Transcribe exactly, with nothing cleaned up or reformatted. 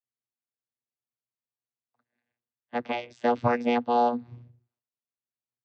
Okay, so for example